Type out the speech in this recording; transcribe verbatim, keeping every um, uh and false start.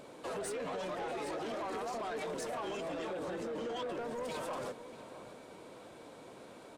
Você põe cabeça ali, você falou, entendeu? O outro, o que que fala?